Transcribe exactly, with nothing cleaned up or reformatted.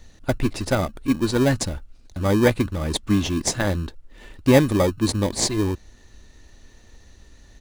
I picked it up. It was a letter, and I recognized Brigitte's hand. The envelope was not sealed.